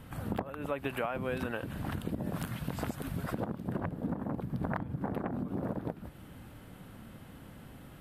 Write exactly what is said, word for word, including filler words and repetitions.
Oh, this is like the driveway, isn't it?